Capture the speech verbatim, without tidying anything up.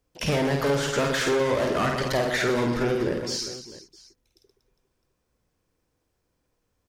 Mechanical, structural, and architectural improvements.